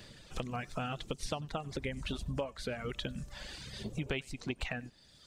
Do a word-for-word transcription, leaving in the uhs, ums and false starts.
like that, but sometimes the game just bugs out and you basically can't